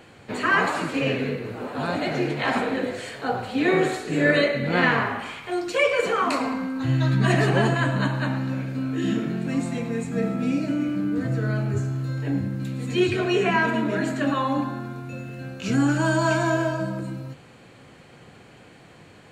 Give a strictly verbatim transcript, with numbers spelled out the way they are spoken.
Intoxicated with authentic essence of pure spirit now. It'll take us home. Please sing this with me. The words are on this. Steve, can we have the words to home? Just